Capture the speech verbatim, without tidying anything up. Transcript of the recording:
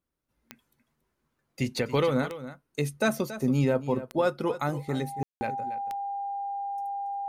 Dicha corona está sostenida por cuatro ángeles de plata.